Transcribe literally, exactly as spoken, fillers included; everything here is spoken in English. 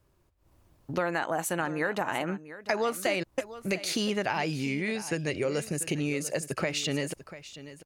learn that lesson on your time. I will say the key that I use and that your listeners can use as the question is,